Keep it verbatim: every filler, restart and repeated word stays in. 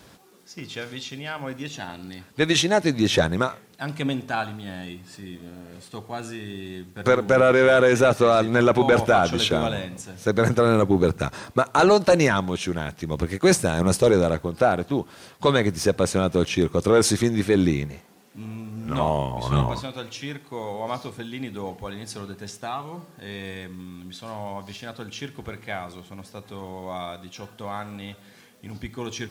Sì, ci avviciniamo ai dieci anni. Vi avvicinate ai dieci anni, ma... Anche mentali miei, sì, sto quasi per, per, per arrivare esatto sì, nella pubertà, diciamo. Stai per entrare nella pubertà. Ma allontaniamoci un attimo, perché questa è una storia da raccontare. Tu, com'è che ti sei appassionato al circo? Attraverso i film di Fellini? Mm, no, no, mi sono no. appassionato al circo, ho amato Fellini dopo, all'inizio lo detestavo e mm, mi sono avvicinato al circo per caso, sono stato a diciotto anni in un piccolo circo